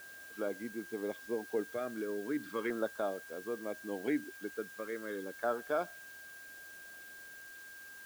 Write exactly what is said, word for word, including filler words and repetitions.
להגיד את זה ולחזור כל פעם, להוריד דברים לקרקע. אז עוד מעט נוריד את הדברים האלה לקרקע.